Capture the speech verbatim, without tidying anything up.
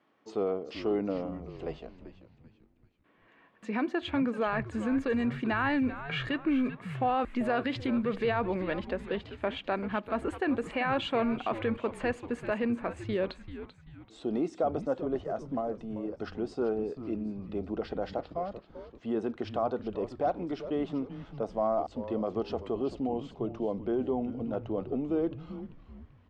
schöne Fläche. Sie haben es jetzt schon gesagt, Sie sind so in den finalen Schritten vor dieser richtigen Bewerbung, wenn ich das richtig verstanden habe. Was ist denn bisher schon auf dem Prozess bis dahin passiert? Zunächst gab es natürlich erstmal die Beschlüsse in dem Duderstädter Stadtrat. Wir sind gestartet mit Expertengesprächen. Das war zum Thema Wirtschaft, Tourismus, Kultur und Bildung und Natur und Umwelt.